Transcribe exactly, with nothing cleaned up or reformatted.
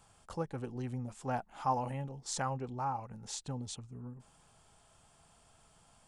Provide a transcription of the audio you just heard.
click of it leaving the flat, hollow handle sounded loud in the stillness of the room.